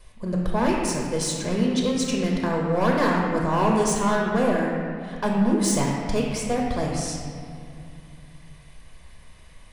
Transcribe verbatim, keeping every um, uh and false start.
When the points of this strange instrument are worn out with all this hard wear, a new set takes their place.